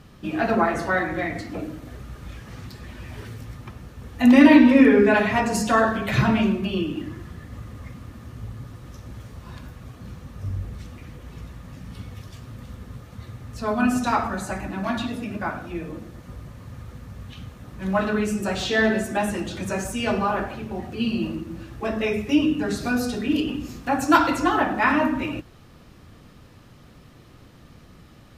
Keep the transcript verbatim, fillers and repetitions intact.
Otherwise, why are you married to me? And then I knew that I had to start becoming me. So I want to stop for a second. I want you to think about you. And one of the reasons I share this message, because I see a lot of people being what they think they're supposed to be. That's not, it's not a bad thing.